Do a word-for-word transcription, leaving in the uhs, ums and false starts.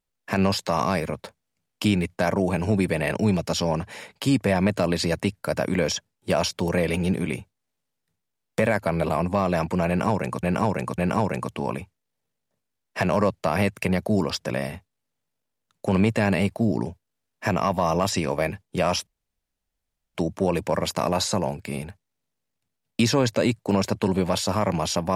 Hän nostaa airot, kiinnittää ruuhen huviveneen uimatasoon, kiipeää metallisia tikkaita ylös ja astuu reelingin yli. Peräkannella on vaaleanpunainen aurinkoinen aurinkoinen aurinkotuoli. Hän odottaa hetken ja kuulostelee. Kun mitään ei kuulu, hän avaa lasioven ja astuu puoliporrasta alas salonkiin. Isoista ikkunoista tulvivassa harmaassa